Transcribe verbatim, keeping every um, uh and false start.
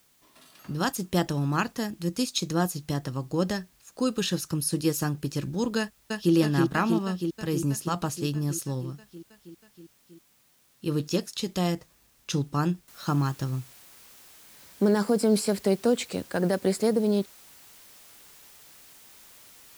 двадцать пятого марта две тысячи двадцать пятого года в Куйбышевском суде Санкт-Петербурга Елена Абрамова произнесла последнее слово. Его текст читает Чулпан Хаматова. Мы находимся в той точке, когда преследование